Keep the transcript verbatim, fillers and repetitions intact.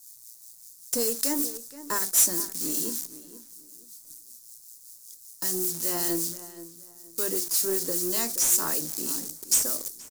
take an accent bead and then put it through the next side bead. So